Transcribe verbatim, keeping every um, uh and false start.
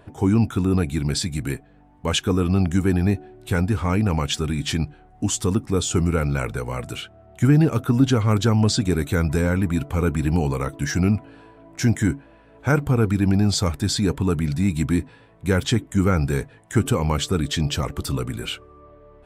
koyun kılığına girmesi gibi başkalarının güvenini kendi hain amaçları için ustalıkla sömürenler de vardır. Güveni akıllıca harcanması gereken değerli bir para birimi olarak düşünün, çünkü her para biriminin sahtesi yapılabildiği gibi gerçek güven de kötü amaçlar için çarpıtılabilir.